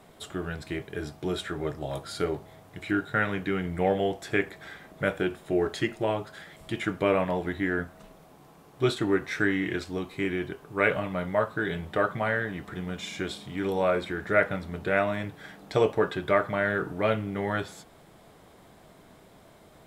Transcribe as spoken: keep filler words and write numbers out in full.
screw RuneScape is blisterwood logs. So if you're currently doing normal tick method for teak logs, get your butt on over here. Blisterwood tree is located right on my marker in Darkmire. You pretty much just utilize your Dragon's Medallion, teleport to Darkmire, run north,